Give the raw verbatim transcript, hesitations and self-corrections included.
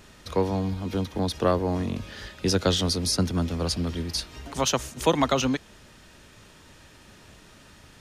Wyjątkową, wyjątkową sprawą i, i za każdym razem z sentymentem wracam do Gliwic. Wasza forma każe